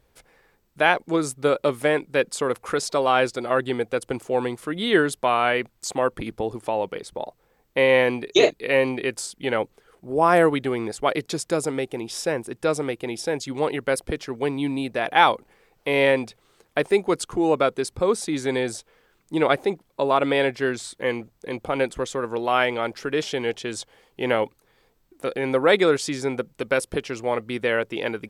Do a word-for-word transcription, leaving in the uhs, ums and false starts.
That was the event that sort of crystallized an argument that's been forming for years by smart people who follow baseball. And yeah. it, and it's, you know, why are we doing this? Why? It just doesn't make any sense. It doesn't make any sense. You want your best pitcher when you need that out. And I think what's cool about this postseason is, you know, I think a lot of managers and, and pundits were sort of relying on tradition, which is, you know, the, in the regular season, the, the best pitchers want to be there at the end of the